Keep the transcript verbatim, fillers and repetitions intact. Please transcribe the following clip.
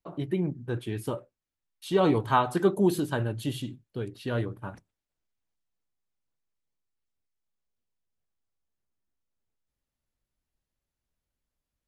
一定的角色，需要有他，这个故事才能继续。对，需要有他。